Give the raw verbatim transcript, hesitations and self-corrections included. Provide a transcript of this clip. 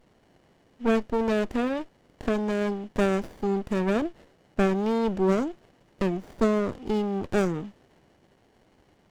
Raghunatha Thanandasundaram Bani Buang and Saw In Ng.